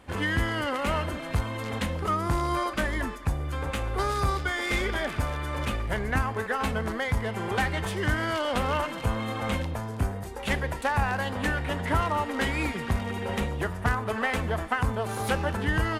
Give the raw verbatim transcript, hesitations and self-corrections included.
Tight and you can count on me. You found the man, you found a separate you.